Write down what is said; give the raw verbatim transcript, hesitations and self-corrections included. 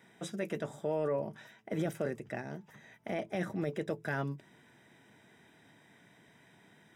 Όσο και το χώρο διαφορετικά, έχουμε και το camp.